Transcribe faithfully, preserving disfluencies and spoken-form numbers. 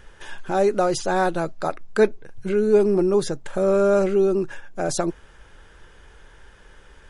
ហើយដោយសារតែគាត់គិតរឿងមនុស្សធម៌រឿងសង្គម